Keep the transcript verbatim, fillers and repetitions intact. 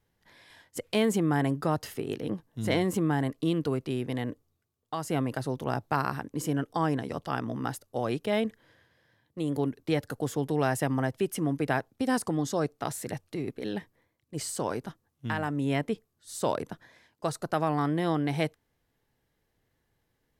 se ensimmäinen gut feeling, mm. se ensimmäinen intuitiivinen asia, mikä sulla tulee päähän, niin siinä on aina jotain mun mielestä oikein. Niin kun, tiedätkö, kun sulla tulee semmoinen, että vitsi mun pitää, pitäisikö mun soittaa sille tyypille, niin soita. Mm. Älä mieti, soita. Koska tavallaan ne on ne hetki.